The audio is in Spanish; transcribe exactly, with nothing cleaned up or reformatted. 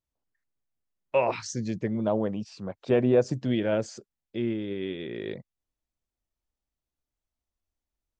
Oh, sí, yo tengo una buenísima. ¿Qué harías si tuvieras, eh,